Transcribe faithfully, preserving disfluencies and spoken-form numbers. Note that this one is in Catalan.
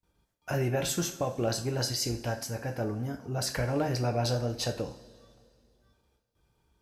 A diversos pobles, viles i ciutats de Catalunya, l'escarola és la base del xató.